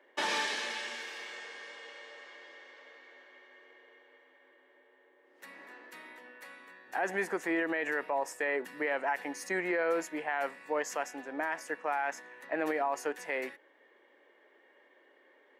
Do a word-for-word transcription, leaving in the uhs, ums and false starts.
As a musical theater major at Ball State, we have acting studios, we have voice lessons and masterclass, and then we also take